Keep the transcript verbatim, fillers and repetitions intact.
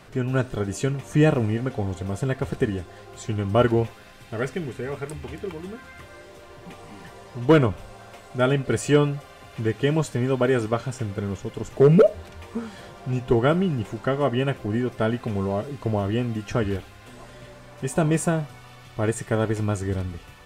en una tradición, fui a reunirme con los demás en la cafetería. Sin embargo, la verdad es que me gustaría bajarle un poquito el volumen. Bueno, da la impresión de que hemos tenido varias bajas entre nosotros. ¿Cómo? Ni Togami ni Fukaga habían acudido tal y como, lo, como habían dicho ayer. Esta mesa parece cada vez más grande.